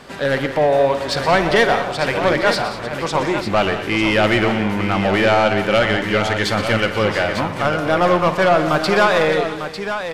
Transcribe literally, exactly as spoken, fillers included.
El equipo que se juega en Jeddah, o sea, el equipo de casa, el equipo saudí. Vale, y ha habido una movida arbitral que yo no sé qué sanción le puede caer, ¿no? Han ganado uno cero al Machida. Eh,